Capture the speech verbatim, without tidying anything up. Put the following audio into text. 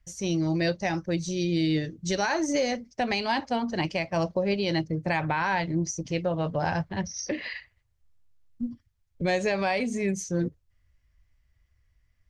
Assim, o meu tempo de, de lazer também não é tanto, né? Que é aquela correria, né? Tem trabalho, não sei o que, blá blá blá. Mas é mais isso.